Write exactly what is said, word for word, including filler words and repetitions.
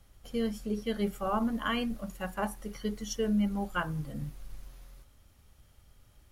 kirchliche Reformen ein und verfasste kritische Memoranden.